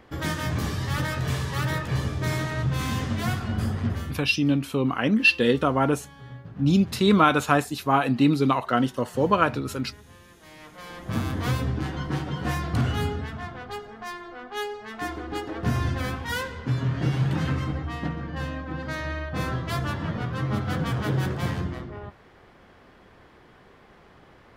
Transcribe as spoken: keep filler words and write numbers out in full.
In verschiedenen Firmen eingestellt. Da war das nie ein Thema. Das heißt, ich war in dem Sinne auch gar nicht darauf vorbereitet. Das entspricht